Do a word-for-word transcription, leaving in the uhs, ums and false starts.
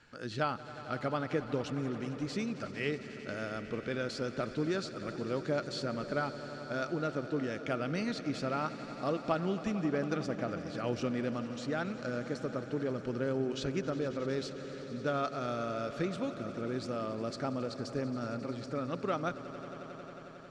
Ja acabant aquest dos mil vint-i-cinc, també en properes tertúlies, recordeu que s'emetrà una tertúlia cada mes i serà el penúltim divendres de cada mes. Ja us ho anirem anunciant. Aquesta tertúlia la podreu seguir també a través de Facebook, a través de les càmeres que estem enregistrant el programa,